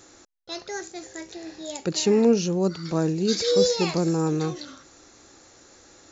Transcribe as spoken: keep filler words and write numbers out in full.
Я тоже хочу есть. Почему живот болит после банана?